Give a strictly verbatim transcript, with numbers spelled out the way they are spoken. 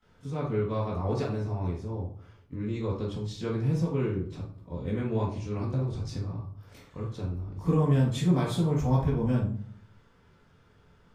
수사 결과가 나오지 않는 상황에서 윤리가 어떤 정치적인 해석을 자, 어, 애매모호한 기준으로 한다는 것 자체가 어렵지 않나. 그러면 지금 말씀을 종합해보면